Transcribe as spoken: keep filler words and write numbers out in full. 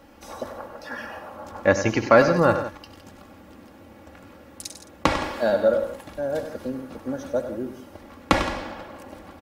É assim que faz ou não é? É, agora... Caraca, só tem, só tem mais quatro vivos.